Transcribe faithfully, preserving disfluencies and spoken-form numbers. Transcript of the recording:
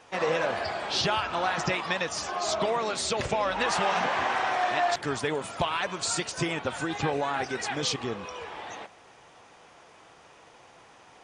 And hit a shot in the last eight minutes. Scoreless so far in this one. They were five of sixteen at the free throw line against Michigan.